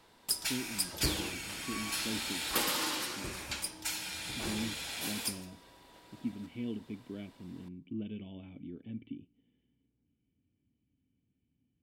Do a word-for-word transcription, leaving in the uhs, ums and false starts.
It is places. Like, a, like you've inhaled a big breath and, and let it all out. You're empty.